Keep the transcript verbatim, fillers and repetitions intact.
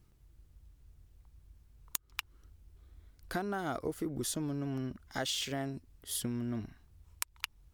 Kan a ofi bosom no mu ahyerɛn sum no mu.